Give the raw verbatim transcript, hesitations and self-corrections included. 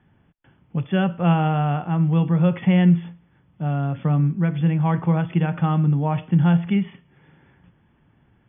What's up? Uh, I'm Wilbur Hookshands uh, from representing hardcore husky dot com and the Washington Huskies.